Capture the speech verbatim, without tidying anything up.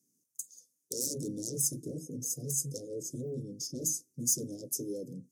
Er genoss jedoch und fasste daraufhin den Entschluss, Missionar zu werden.